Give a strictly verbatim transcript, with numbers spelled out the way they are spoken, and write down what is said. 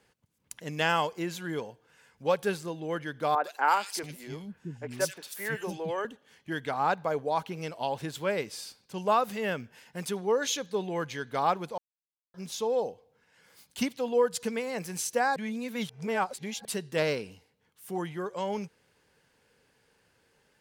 And now, Israel, what does the Lord your God ask of you except to fear the Lord your God by walking in all his ways, to love him and to worship the Lord your God with all heart and soul? Keep the Lord's commands instead doing it today for your own